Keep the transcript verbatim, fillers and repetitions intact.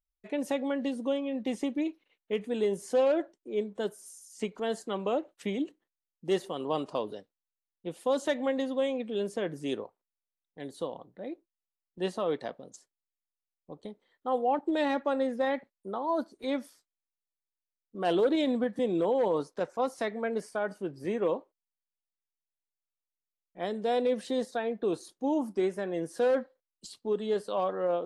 second segment is going in T C P, it will insert in the sequence number field this one, one thousand. If first segment is going, it will insert zero and so on, right? This is how it happens. Okay. Now what may happen is that now if Mallory in between knows the first segment starts with zero, and then if she is trying to spoof this and insert spurious or uh,